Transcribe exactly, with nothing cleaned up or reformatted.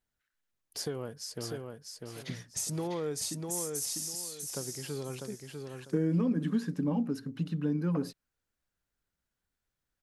C'est vrai, c'est C'est vrai. vrai, c'est vrai, c'est vrai. Sinon, euh, si, Sinon, euh, sinon, euh, si t'avais quelque chose à si t'avais rajouter? quelque chose à rajouter. Euh, non, mais du coup, c'était marrant parce que Peaky Blinder aussi.